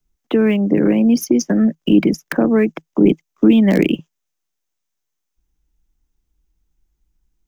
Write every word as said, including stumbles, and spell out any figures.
During the rainy season, it is covered with greenery.